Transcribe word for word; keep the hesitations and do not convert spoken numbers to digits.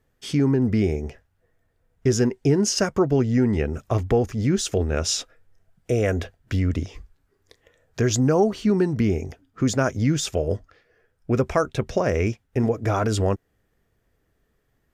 human being is an inseparable union of both usefulness and beauty. There's no human being who's not useful with a part to play in what God has wanted.